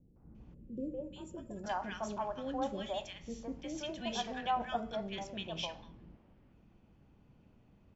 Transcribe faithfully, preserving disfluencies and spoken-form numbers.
Based on the graph from our four leaders, the situation now appears manageable.